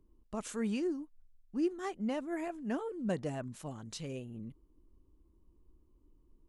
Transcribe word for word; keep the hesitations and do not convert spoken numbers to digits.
But for you, we might never have known Madame Fontaine.